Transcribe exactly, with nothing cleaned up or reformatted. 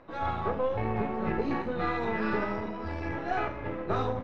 Come on, it's long gone.